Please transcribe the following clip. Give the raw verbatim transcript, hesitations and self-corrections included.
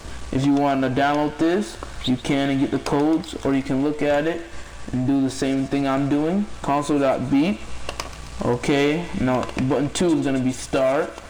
If you want to download this, you can and get the codes, or you can look at it and do the same thing I'm doing. Console.beep. Okay, now button two is going to be start.